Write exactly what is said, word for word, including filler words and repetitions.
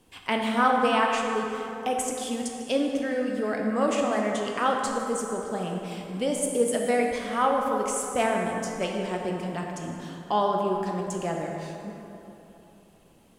and how they actually execute in through your emotional energy out to the physical plane. This is a very powerful experiment that you have been conducting, all of you coming together.